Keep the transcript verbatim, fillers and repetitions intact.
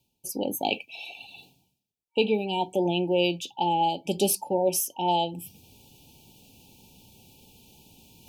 This was like figuring out the language, uh, the discourse of